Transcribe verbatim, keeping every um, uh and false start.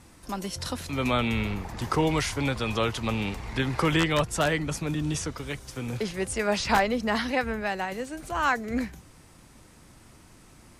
man sich trifft. Wenn man die komisch findet, dann sollte man dem Kollegen auch zeigen, dass man die nicht so korrekt findet. Ich will es dir wahrscheinlich nachher, wenn wir alleine sind, sagen.